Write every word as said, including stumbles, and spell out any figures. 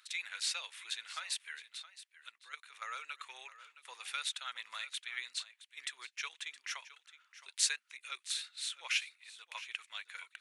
Jean herself was in high spirits and broke of her own accord, for the first time in my experience, into a jolting trot that sent the oats swashing in the pocket of my coat.